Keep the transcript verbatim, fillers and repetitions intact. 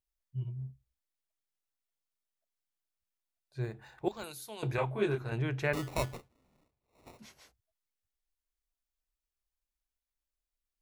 嗯，对，我可能送的比较贵的，可能就是 Jelly Pop。